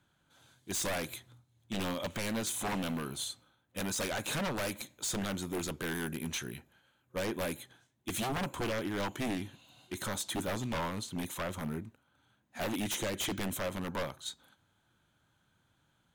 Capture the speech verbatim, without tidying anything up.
It's like, you know, a band has four members, and it's like, I kind of like sometimes that there's a barrier to entry, right? Like, if you want to put out your L P, it costs two thousand dollars to make five hundred. Have each guy chip in five hundred bucks.